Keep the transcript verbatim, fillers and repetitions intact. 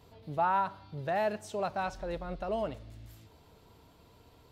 va verso la tasca dei pantaloni.